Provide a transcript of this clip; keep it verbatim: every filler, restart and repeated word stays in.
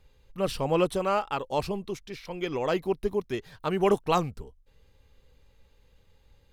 আপনার সমালোচনা আর অসন্তুষ্টির সঙ্গে লড়াই করতে করতে আমি বড় ক্লান্ত।